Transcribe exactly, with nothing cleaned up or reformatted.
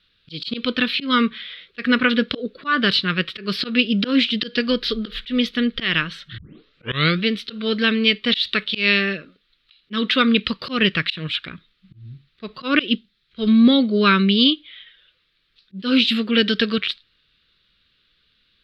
Nie potrafiłam tak naprawdę poukładać nawet tego sobie i dojść do tego, co, w czym jestem teraz. Więc to było dla mnie też takie... Nauczyła mnie pokory ta książka. Pokory i pomogła mi dojść w ogóle do tego,